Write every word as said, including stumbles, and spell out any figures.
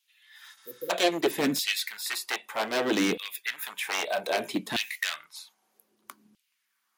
The Berlin defences consisted primarily of infantry and anti-tank guns.